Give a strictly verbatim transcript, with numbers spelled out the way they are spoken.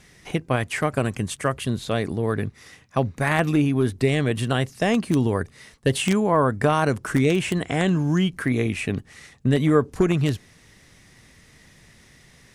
hit by a truck on a construction site, Lord, and how badly he was damaged. And I thank you, Lord, that you are a God of creation and recreation, and that you are putting his